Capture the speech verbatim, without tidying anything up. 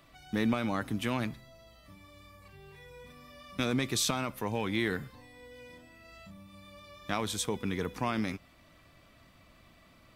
Made my mark and joined. You know, they make you sign up for a whole year. I was just hoping to get a priming.